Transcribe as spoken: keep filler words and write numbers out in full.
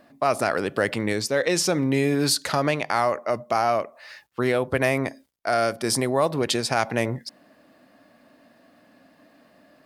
well, it's not really breaking news. There is some news coming out about reopening of Disney World, which is happening